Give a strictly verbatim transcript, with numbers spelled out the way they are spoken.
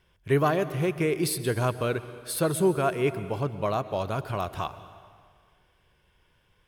روایت ہے کہ اس جگہ پر سرسوں کا ایک بہت بڑا پودا کھڑا تھا۔